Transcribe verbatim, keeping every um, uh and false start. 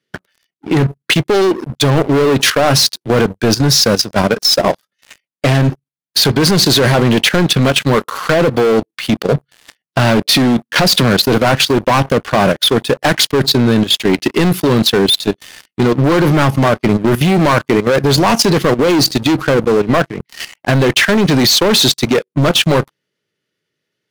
You know, people don't really trust what a business says about itself. And so businesses are having to turn to much more credible people, uh, to customers that have actually bought their products, or to experts in the industry, to influencers, to, you know, word of mouth marketing, review marketing, right? There's lots of different ways to do credibility marketing. And they're turning to these sources to get much more